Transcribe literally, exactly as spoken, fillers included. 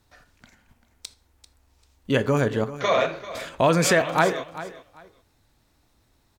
Yeah, go ahead, Joe. Go ahead. Go ahead. I was gonna say I. I